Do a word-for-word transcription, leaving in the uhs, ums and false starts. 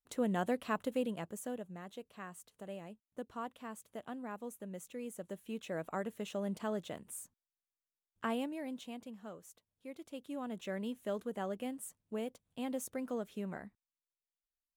to another captivating episode of Magic Cast dot A I, the podcast that unravels the mysteries of the future of artificial intelligence. I am your enchanting host, here to take you on a journey filled with elegance, wit, and a sprinkle of humor.